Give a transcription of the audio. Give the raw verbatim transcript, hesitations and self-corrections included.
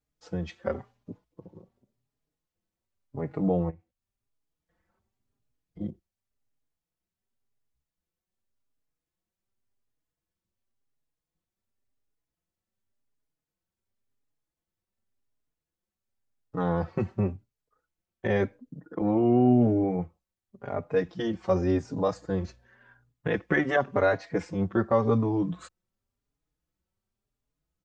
Interessante, cara. Muito bom, hein? E- ah, é, o até que fazia isso bastante. É, perdi a prática, assim, por causa do, dos